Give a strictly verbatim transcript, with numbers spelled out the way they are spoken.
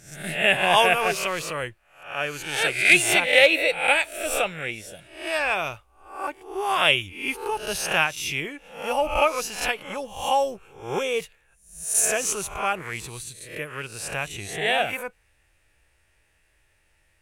Oh, no, sorry, sorry. I was going to say... You exactly. gave it back for some reason. Yeah. Like, why? You've got the statue. Your whole point was to take... Your whole weird, senseless plan, Rita, was to get rid of the statue. So yeah. Give it